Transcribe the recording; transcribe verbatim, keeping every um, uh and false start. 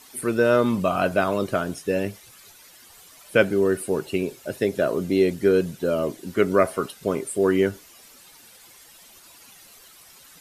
for them by Valentine's Day, February fourteenth. I think that would be a good uh, good reference point for you.